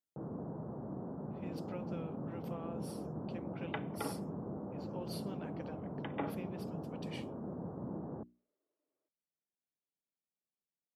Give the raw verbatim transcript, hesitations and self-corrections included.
His brother Rivaz Kemkrelidze is also an academic, a famous mathematician.